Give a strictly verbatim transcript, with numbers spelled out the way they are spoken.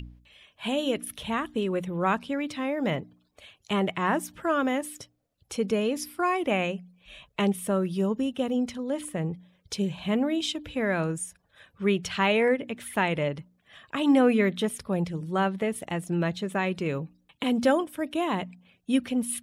Hey, it's Kathy with Rock Your Retirement. And as promised, today's Friday, and so you'll be getting to listen to Henry Shapiro's Retired Excited. I know you're just going to love this as much as I do. And don't forget, you can